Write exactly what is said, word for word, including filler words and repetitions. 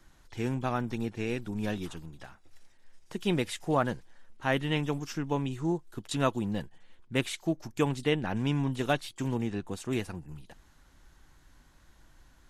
대응 방안 등에 대해 논의할 예정입니다. 특히 멕시코와는 바이든 행정부 출범 이후 급증하고 있는 멕시코 국경지대 난민 문제가 집중 논의될 것으로 예상됩니다.